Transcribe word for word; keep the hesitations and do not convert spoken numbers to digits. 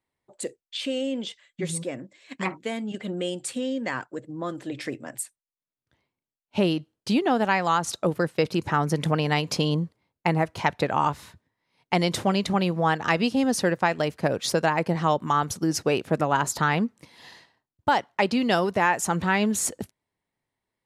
to change your mm-hmm. skin. And then you can maintain that with monthly treatments. Hey, do you know that I lost over fifty pounds in twenty nineteen and have kept it off? And in twenty twenty-one, I became a certified life coach so that I could help moms lose weight for the last time. But I do know that sometimes